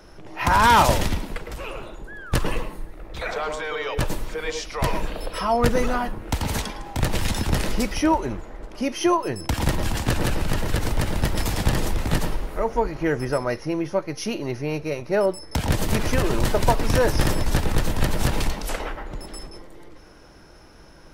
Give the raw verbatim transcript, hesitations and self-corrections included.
How? Time's nearly up. Finish strong. How are they not? Keep shooting. Keep shooting. I don't fucking care if he's on my team. He's fucking cheating if he ain't getting killed. Keep shooting. What the fuck is this?